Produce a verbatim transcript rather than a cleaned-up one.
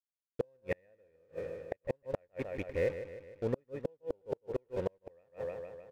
ন্যায়ালয়ৰ এখন চাৰ্টিফিকেটে ঊনৈছশ চৌসত্তৰ চনৰ পৰা